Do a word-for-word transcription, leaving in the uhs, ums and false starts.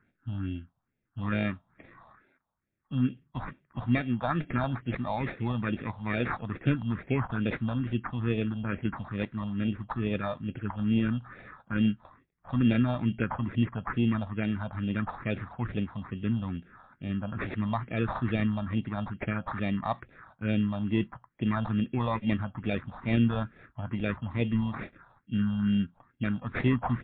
Hm. Ja. Und auch, auch mal ein ganz kleines bisschen ausholen, weil ich auch weiß, oder ich könnte mir vorstellen, dass manche Zuhörerinnen, weil ich jetzt noch direkt noch männliche Zuhörer da mit resonieren, ähm, viele Männer, und da komme ich nicht dazu, in meiner Vergangenheit haben eine ganz falsche Vorstellung von Verbindung. Ähm, dann ist es, man macht alles zusammen, man hängt die ganze Zeit zusammen ab, ähm, man geht gemeinsam in Urlaub, man hat die gleichen Freunde, man hat die gleichen Hobbys, ähm, man erzählt sich